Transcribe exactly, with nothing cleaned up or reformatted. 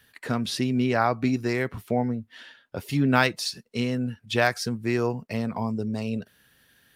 come see me. I'll be there performing a few nights in Jacksonville and on the main